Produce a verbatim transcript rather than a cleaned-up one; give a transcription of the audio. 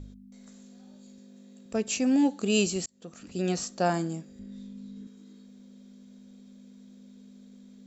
почему кризис в туркменистане